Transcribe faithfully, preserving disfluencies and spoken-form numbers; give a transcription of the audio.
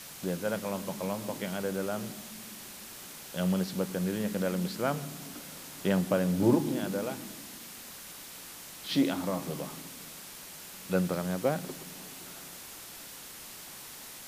Di antara kelompok-kelompok yang ada dalam yang menisbatkan dirinya ke dalam Islam, yang paling buruknya adalah Syiah Rafidhah. Dan ternyata